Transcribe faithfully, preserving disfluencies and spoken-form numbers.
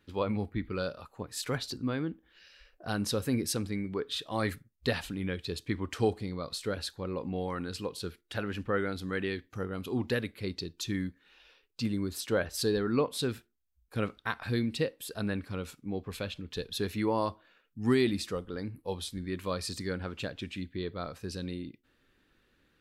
why more people are, are quite stressed at the moment. And so I think it's something which I've definitely noticed, people talking about stress quite a lot more, and there's lots of television programs and radio programs all dedicated to dealing with stress. So there are lots of kind of at-home tips and then kind of more professional tips. So if you are really struggling, obviously the advice is to go and have a chat to your G P about if there's any